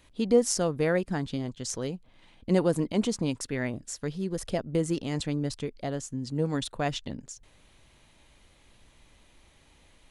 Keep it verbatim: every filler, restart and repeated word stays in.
He did so very conscientiously, and it was an interesting experience, for he was kept busy answering Mister Edison's numerous questions.